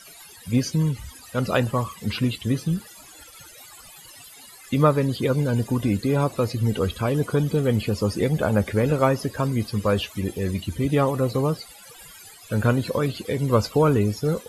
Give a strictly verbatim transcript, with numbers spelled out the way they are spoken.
Wissen, ganz einfach und schlicht Wissen. Immer wenn ich irgendeine gute Idee habe, was ich mit euch teilen könnte, wenn ich es aus irgendeiner Quelle reißen kann, wie zum Beispiel äh, Wikipedia oder sowas, dann kann ich euch irgendwas vorlesen